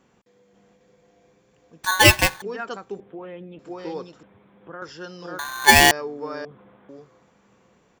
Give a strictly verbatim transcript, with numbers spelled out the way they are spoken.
Какой-то тупой анекдот про жену.